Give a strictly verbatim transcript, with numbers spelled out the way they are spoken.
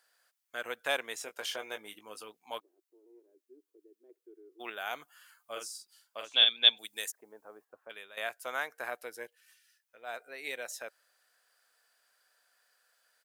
mert hogy természetesen nem így mozog magától érezzük, hogy egy megtörő hullám az, az nem, nem úgy néz ki, mintha visszafelé lejátszanánk, tehát azért érezhet